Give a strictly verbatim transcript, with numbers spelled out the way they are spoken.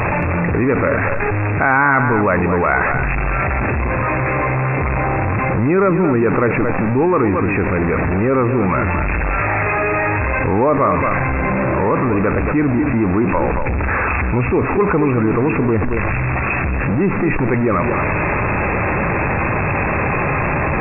Ребята, а, была не была. Неразумно я трачу доллары, если честно, ребят. Неразумно. Вот он. Вот он, ребята, Кирби и выпал. Ну что, сколько нужно для того, чтобы... десять тысяч метагенов.